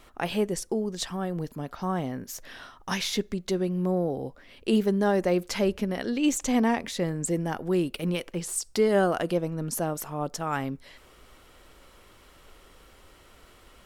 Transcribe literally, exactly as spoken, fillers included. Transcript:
I hear this all the time with my clients. I should be doing more, even though they've taken at least ten actions in that week, and yet they still are giving themselves a hard time.